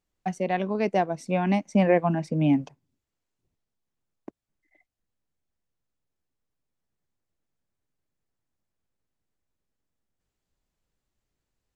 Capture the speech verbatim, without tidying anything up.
Hacer algo que te apasione sin reconocimiento.